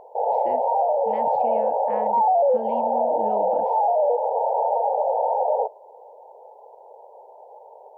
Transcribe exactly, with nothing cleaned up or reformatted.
Neslia, and Helimo Lobos.